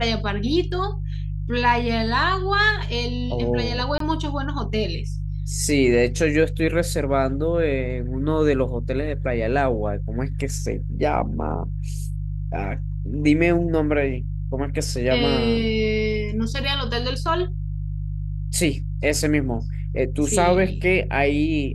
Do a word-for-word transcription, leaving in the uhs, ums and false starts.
Playa Parguito, Playa del Agua. El, en Playa del Oh, Agua hay muchos buenos hoteles. sí, de hecho yo estoy reservando en uno de los hoteles de Playa del Agua. ¿Cómo es que se llama? Ah, dime un nombre ahí. ¿Cómo es que se llama? Eh, ¿no sería el Hotel del Sol? Sí, ese mismo. Eh, tú sabes Sí. que ahí